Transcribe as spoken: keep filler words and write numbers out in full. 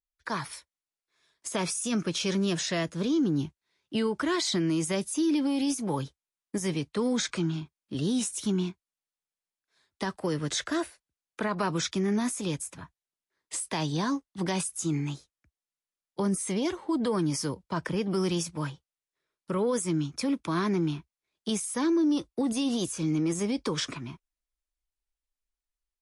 шкаф, совсем почерневший от времени и украшенный затейливой резьбой, завитушками, листьями. Такой вот шкаф, прабабушкино наследство, стоял в гостиной. Он сверху донизу покрыт был резьбой, розами, тюльпанами и самыми удивительными завитушками.